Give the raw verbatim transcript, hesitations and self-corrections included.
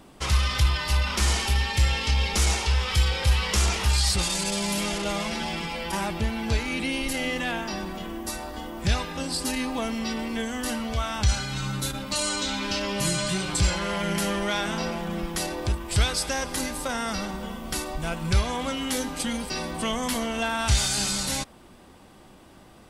So long I've been waiting it out, helplessly wondering why you could turn around the trust that we found, not knowing the truth from a lie.